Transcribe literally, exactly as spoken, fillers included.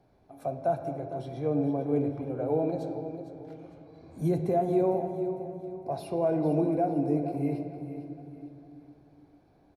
fantástica exposición de Manuel Espínola Gómez. Y este año pasó algo muy grande, que es